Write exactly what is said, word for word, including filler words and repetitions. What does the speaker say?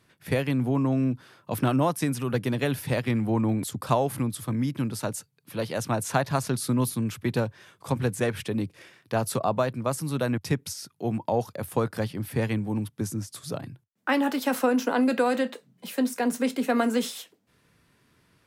Ferienwohnungen auf einer Nordseeinsel oder generell Ferienwohnungen zu kaufen und zu vermieten und das als vielleicht erstmal als Zeithassel zu nutzen und später komplett selbstständig da zu arbeiten. Was sind so deine Tipps, um auch erfolgreich im Ferienwohnungsbusiness zu sein? Einen hatte ich ja vorhin schon angedeutet. Ich finde es ganz wichtig, wenn man sich